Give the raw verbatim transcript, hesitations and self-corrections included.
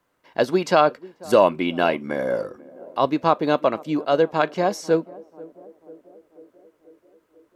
as we talk Zombie Nightmare. I'll be popping up on a few other podcasts, so